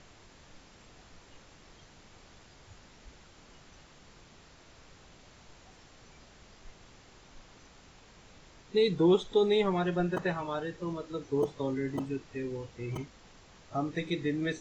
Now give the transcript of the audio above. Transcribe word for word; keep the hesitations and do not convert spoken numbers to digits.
नहीं दोस्त तो नहीं हमारे बनते थे, हमारे तो मतलब दोस्त ऑलरेडी जो थे वो थे ही, हम थे कि दिन में